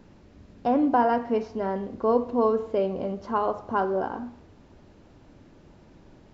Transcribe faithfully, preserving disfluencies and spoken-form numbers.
M Balakrishnan Goh Poh Seng and Charles Paglar